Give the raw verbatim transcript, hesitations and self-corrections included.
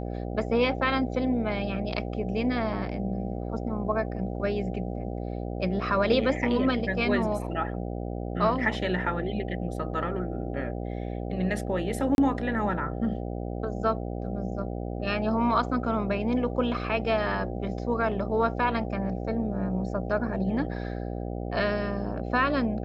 بس هي فعلًا فيلم يعني أكد لنا إن حسني مبارك كان كويس جدًا، اللي حواليه دي بس هم حقيقة اللي كان كويس كانوا بصراحة. إمم، آه، الحاشية اللي حواليه اللي كانت مصدّرة له ال إن الناس كويسة وهُم واكلينها ولعة. بالضبط، بالضبط، يعني هم أصلًا كانوا مبيّنين له كل حاجة بالصورة اللي هو فعلًا كان الفيلم مصدّرها لينا، إمم. آآ، فعلًا